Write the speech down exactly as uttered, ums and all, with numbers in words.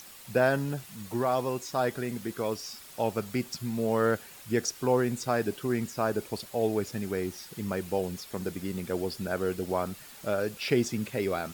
then gravel cycling because of a bit more the exploring side, the touring side that was always anyways in my bones from the beginning. I was never the one uh, chasing K O M.